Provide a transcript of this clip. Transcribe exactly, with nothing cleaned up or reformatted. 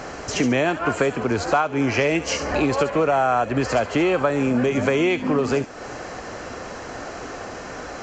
Investimento feito pelo Estado ingente em estrutura administrativa, em veículos, em